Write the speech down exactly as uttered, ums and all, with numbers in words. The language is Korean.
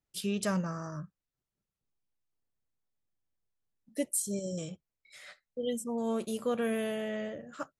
길잖아. 그치? 그래서 이거를 하-